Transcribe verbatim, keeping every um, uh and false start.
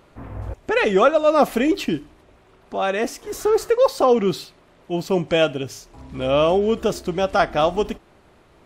Peraí, olha lá na frente. Parece que são estegossauros. Ou são pedras. Não, Uta, se tu me atacar eu vou ter que...